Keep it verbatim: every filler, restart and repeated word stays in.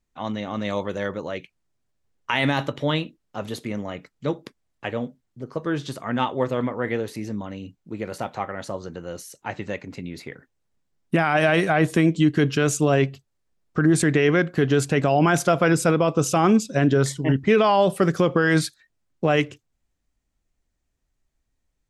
on the on the over there, but like I am at the point of just being like, nope, I don't. The Clippers just are not worth our regular season money. We got to stop talking ourselves into this. I think that continues here. Yeah, I I think you could just like producer David could just take all my stuff I just said about the Suns and just repeat it all for the Clippers. Like